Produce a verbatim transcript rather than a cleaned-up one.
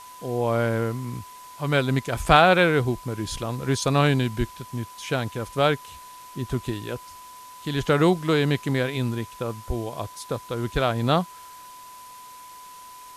och eh, har väldigt mycket affärer ihop med Ryssland. Ryssarna har ju nu byggt ett nytt kärnkraftverk i Turkiet. Kılıçdaroğlu är mycket mer inriktad på att stötta Ukraina.